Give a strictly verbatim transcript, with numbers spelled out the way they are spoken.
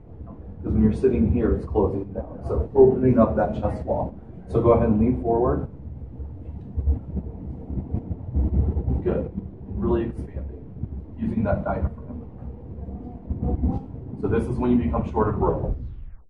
Because when you're sitting here, it's closing down. So opening up that chest wall. So go ahead and lean forward. Good. Really expanding. Using that diaphragm. So this is when you become short of rope.